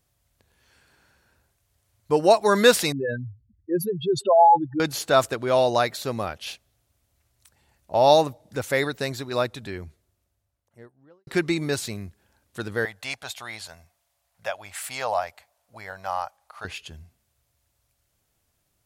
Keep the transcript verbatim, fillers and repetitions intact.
But what we're missing then isn't just all the good stuff that we all like so much, all the favorite things that we like to do. It really could be missing for the very deepest reason that we feel like we are not Christian.